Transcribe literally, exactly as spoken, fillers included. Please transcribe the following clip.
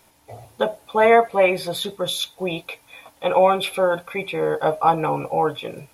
The player plays a Super Squeak, an orange-furred creature of unknown origin.